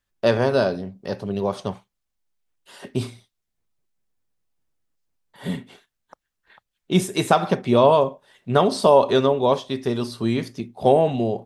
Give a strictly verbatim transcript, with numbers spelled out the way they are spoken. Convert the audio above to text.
É verdade. Eu também não gosto, não. E, e sabe o que é pior? Não só eu não gosto de Taylor Swift, como